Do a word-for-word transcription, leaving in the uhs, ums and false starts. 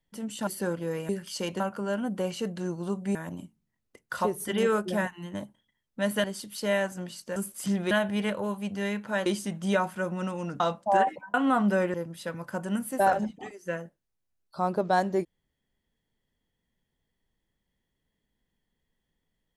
Tüm şarkı söylüyor yani. Şeyde şarkılarına dehşet duygulu bir yani. Kaptırıyor Kesinlikle. kendini. Mesela hiçbir şey yazmıştı. Silvina biri o videoyu paylaştı. İşte diyaframını unut yaptı. Anlamda öyle demiş ama kadının sesi Ben aşırı güzel. kanka ben de